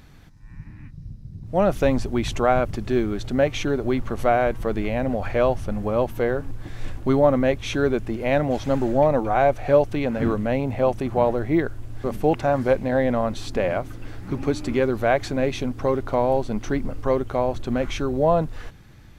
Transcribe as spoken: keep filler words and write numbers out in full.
One of the things that we strive to do is to make sure that we provide for the animal health and welfare. We want to make sure that the animals, number one, arrive healthy and they remain healthy while they're here. We have a full-time veterinarian on staff who puts together vaccination protocols and treatment protocols to make sure, one,